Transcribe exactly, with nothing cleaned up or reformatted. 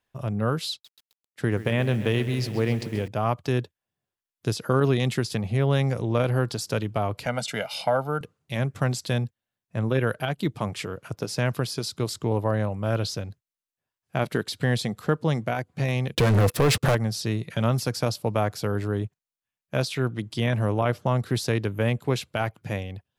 a nurse, treat abandoned babies waiting to be adopted. This early interest in healing led her to study biochemistry at Harvard and Princeton, and later acupuncture at the San Francisco School of Oriental Medicine. After experiencing crippling back pain during her first pregnancy and unsuccessful back surgery, Esther began her lifelong crusade to vanquish back pain